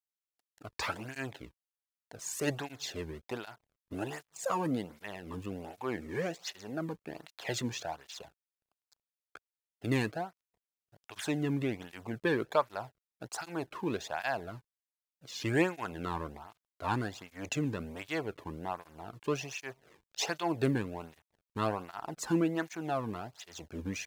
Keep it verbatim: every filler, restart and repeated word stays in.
당연히 세동 제베들라 원래 싸워진 매 문중목을 왜 제전남부 때 개심시다 그랬어. 이내다 독선염계 길을 빼를 깝라 창매 툴을 샤야라 시행원이 나로나 다나시 유팀도 매개베 돈 나로나 조시시 최동 대명원 나로나 창매냠출 나로나 제지 비비시